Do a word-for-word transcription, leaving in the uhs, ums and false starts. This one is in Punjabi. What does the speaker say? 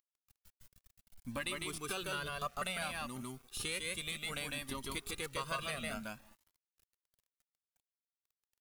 ਬੜੀ ਮੁਸ਼ਕਲ ਨਾਲ ਆਪਣੇ ਆਪ ਨੂੰ ਸ਼ੇਖ ਚਿਲੀ ਪੁਣੇ ਵਿੱਚੋਂ ਖਿੱਚ ਕੇ ਬਾਹਰ ਲਿਆਂਦਾ।